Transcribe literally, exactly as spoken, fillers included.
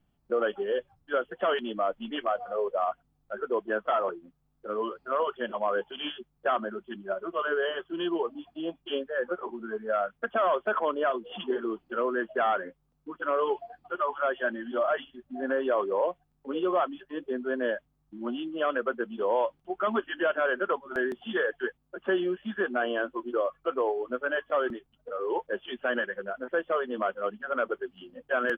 လုပ်လိုက်တယ်ပြီးတော့sixteenရက်နေ့မှာဒီနေ့မှာကျွန်တော်တို့ဒါလွှတ်တော်ပြန်စတော့ရင်ကျွန်တော်တို့ကျွန်တော်တို့အထင်တော်မှာပဲဆွေးနွေးကြမယ်လို့ထင်နေတာသို့တော်လည်းပဲဆွေးနွေးဖို့အမိတင်းတင်တဲ့လွှတ်တော်ကိုယ်စားလှယ်တွေကsixteenယောက်ရှိတယ်လို့ကျွန်တော်တို့လည်းကြားတယ်အခုကျွန်တော်တို့လွှတ်တော်ခရရှာနေပြီးတော့အဲ့ဒီစီစဉ်လေးရောက်ရောဝန်ကြီးချုပ်ကအမိတင်းတင်သွင်းတဲ့ဝန်ကြီးနှစ်ယောက်နဲ့ပတ်သက်ပြီးတော့ကိုကန့်ကွက်တင်ပြထားတဲ့လွှတ်တော်ကိုယ်စားလှယ်တွေရှိတဲ့အတွက်အချိန်ယူစီစစ်နိုင်ရန်ဆိုပြီးတော့လွှတ်တော်ကိုtwenty-sixရက်နေ့ကျွန်တော်တို့ရွှေ့ဆိုင်းလိုက်တယ်ခင်ဗျtwenty-sixရက်နေ့မှာကျွန်တော်ဒီကိစ္စနဲ့ပတ်သက်ပြီးပြန်လဲ